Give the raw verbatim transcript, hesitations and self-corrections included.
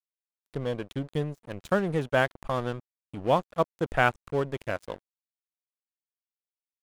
commanded Tidkins, and turning his back upon them, he walked up the path toward the castle.